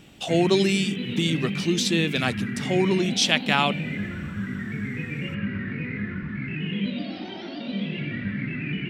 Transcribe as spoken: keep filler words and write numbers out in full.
totally be reclusive and I can totally check out.